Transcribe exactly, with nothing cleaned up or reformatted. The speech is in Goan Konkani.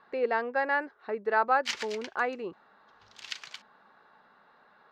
तेलंगनान हैदराबाद भोंवून आयलीं.